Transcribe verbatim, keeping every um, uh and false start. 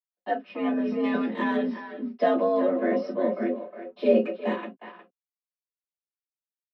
a trailer known as double reversible or jig back.